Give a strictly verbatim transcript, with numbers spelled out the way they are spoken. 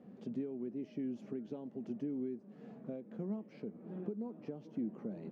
to deal with issues, for example, to do with uh, corruption, but not just Ukraine.